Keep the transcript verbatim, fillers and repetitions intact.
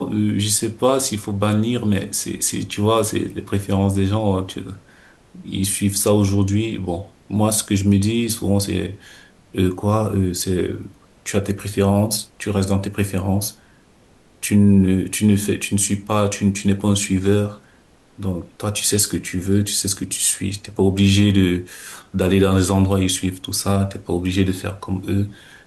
Euh, je sais pas s'il faut bannir, mais c'est, c'est, tu vois, c'est les préférences des gens. Hein, tu- ils suivent ça aujourd'hui. Bon, moi, ce que je me dis souvent, c'est euh, quoi? Euh, c'est tu as tes préférences, tu restes dans tes préférences. Tu ne, tu ne fais, tu ne suis pas, tu, ne- tu n'es pas un suiveur. Donc, toi, tu sais ce que tu veux, tu sais ce que tu suis. T'es pas obligé de d'aller dans les endroits où ils suivent tout ça. T'es pas obligé de faire comme eux.